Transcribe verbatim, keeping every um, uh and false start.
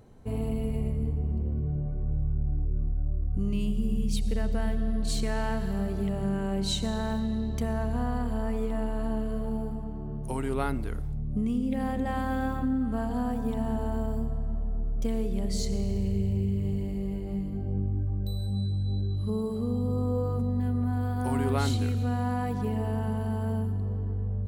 Nishprabhanchaya Shantaya Oriolander Niralambaya Teyase Om Namah Shivaya